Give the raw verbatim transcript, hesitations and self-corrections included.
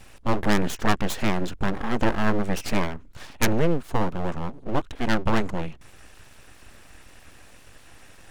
Old Grannis dropped his hands upon either arm of his chair, and leaning forward a little, looked at her blankly.